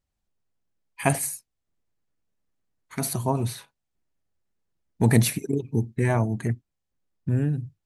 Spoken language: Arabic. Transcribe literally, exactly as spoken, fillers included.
حس حس خالص. وما كانش فيه روح وبتاع وكده. مم.